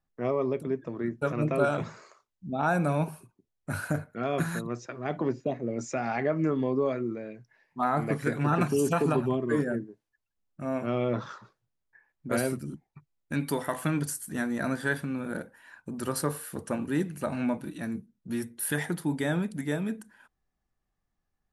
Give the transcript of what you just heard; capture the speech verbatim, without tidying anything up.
اه والله كلية تمريض طب سنة تالتة. انت معانا اهو. اه ف- بس معاكم بالسحلة، بس عجبني الموضوع ال- معاكم انك في... كنت معانا في بتدرس طب السحلة بره حرفيا. وكده. اه. اه بس فاهم. انتوا حرفيا بتست... يعني انا شايف ان الدراسة في تمريض لا هما بي... يعني بيتفحتوا جامد جامد،